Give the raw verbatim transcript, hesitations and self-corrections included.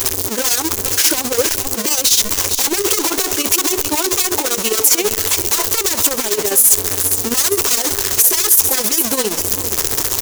গ্রাম, শহর, দেশ, এমনকি গোটা পৃথিবী তোলপাড় করে দিয়েছে একমাত্র ভাইরাস, নাম তার সার্স কোভি দুই।